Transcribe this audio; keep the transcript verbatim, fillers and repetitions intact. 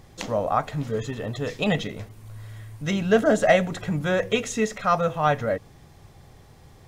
cholesterol are converted into energy. The liver is able to convert excess carbohydrate